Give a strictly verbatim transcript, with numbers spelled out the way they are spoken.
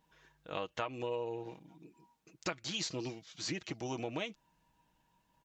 Там, там дійсно, ну, звідки були моменти,